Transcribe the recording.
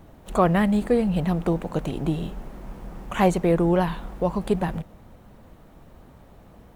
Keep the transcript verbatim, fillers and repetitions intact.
ก่อนหน้านี้ก็ยังเห็นทำตัวปกติดีใครจะไปรู้ล่ะว่าเขาคิดแบบนี้